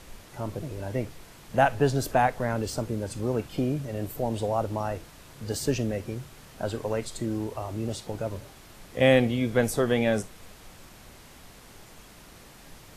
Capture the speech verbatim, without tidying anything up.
company. And I think that business background is something that's really key and informs a lot of my decision making as it relates to uh, municipal government. And you've been serving as